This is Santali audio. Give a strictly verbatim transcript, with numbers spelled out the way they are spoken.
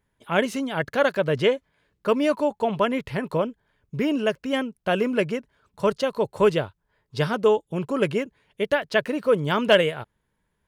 ᱟᱹᱲᱤᱥᱤᱧ ᱟᱴᱠᱟᱨ ᱟᱠᱟᱫᱟ ᱡᱮ ᱠᱟᱹᱢᱤᱭᱟᱹ ᱠᱚ ᱠᱳᱢᱯᱟᱱᱤ ᱴᱷᱮᱱ ᱠᱷᱚᱱ ᱵᱤᱱ ᱞᱟᱹᱠᱛᱤᱭᱟᱱ ᱛᱟᱹᱞᱤᱢ ᱞᱟᱹᱜᱤᱫ ᱠᱷᱚᱨᱪᱟ ᱠᱚ ᱠᱷᱚᱡᱟ ᱡᱟᱦᱟᱸ ᱫᱚ ᱩᱱᱠᱩ ᱞᱟᱹᱜᱤᱫ ᱮᱴᱟᱜ ᱪᱟᱹᱠᱨᱤ ᱠᱚ ᱧᱟᱢ ᱫᱟᱲᱮᱭᱟᱜᱼᱟ ᱾